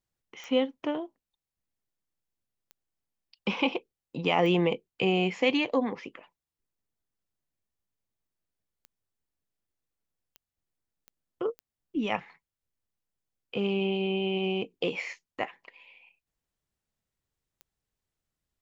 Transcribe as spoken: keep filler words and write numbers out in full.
¿cierto? Ya dime, eh, ¿serie o música? Ya. Eh, esta.